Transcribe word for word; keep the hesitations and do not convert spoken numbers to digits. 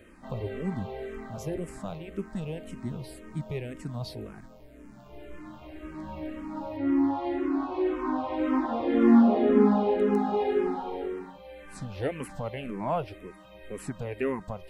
para o mundo, mas era falido perante Deus e perante o nosso lar. Sejamos, porém, lógicos. Você perdeu a partida